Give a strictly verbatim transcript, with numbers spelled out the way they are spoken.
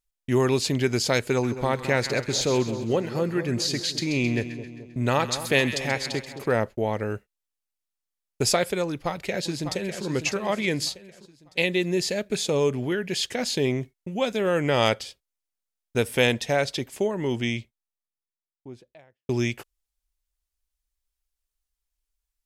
You are listening to the Sci Fidelity Podcast, episode one hundred sixteen, Not Fantastic Crap Water. The Sci Fidelity Podcast is intended for a mature audience, and in this episode, we're discussing whether or not the Fantastic Four movie was actually